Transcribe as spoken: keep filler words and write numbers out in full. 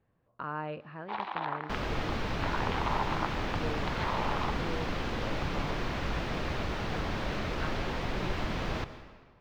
I highly recommend